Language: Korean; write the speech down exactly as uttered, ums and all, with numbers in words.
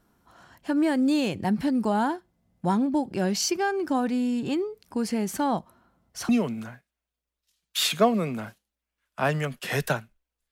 현미 언니, 남편과 왕복 열 시간 거리인 곳에서 성이 온 날, 비가 오는 날, 아니면 계단,